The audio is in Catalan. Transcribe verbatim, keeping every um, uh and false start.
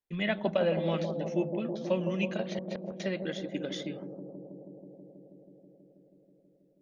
La primera Copa del Món de futbol fou l'única sense fase de classificació.